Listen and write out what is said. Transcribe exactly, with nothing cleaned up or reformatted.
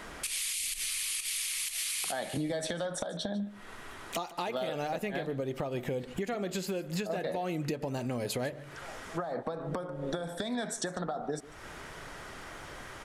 All right, can you guys hear that sidechain? I, I can. I think everybody probably could. You're talking about just the just okay. that volume dip on that noise, right? Right, but but the thing that's different about this